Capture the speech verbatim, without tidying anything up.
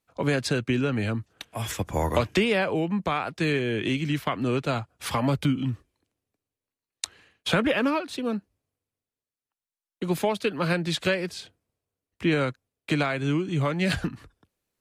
og vil have taget billeder med ham. Åh, oh, for pokker. Og det er åbenbart øh, ikke ligefrem noget, der fremmer dyden. Så han bliver anholdt, Simon. Jeg kunne forestille mig, at han diskret bliver gelejtet ud i håndjern.